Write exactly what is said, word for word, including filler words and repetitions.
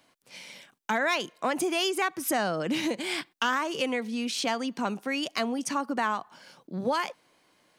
All right, on today's episode, I interview Shelly Pumphrey, and we talk about what